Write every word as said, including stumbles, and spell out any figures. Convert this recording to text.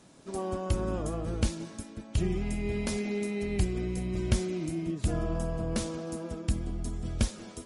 One, Jesus.